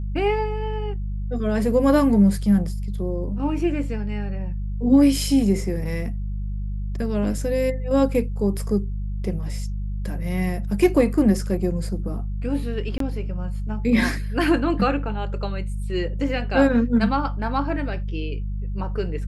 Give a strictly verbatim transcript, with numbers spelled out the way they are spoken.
ええだから私ごま団子も好きなんですけど、ー、美味しいですよね、あれ。美味しいですよね。だからそれは結構作ってましたね。あ、結構行くんですか、業務スーパ行数、いきますいきます。なんー。いや、か、な、なんかあるかなとか思いつつ、私なんかうんうん。生、生春巻き巻くんです